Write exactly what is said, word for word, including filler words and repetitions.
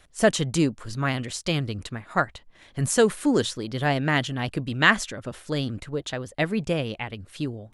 Such a dupe was my understanding to my heart, and so foolishly did I imagine I could be master of a flame to which I was every day adding fuel.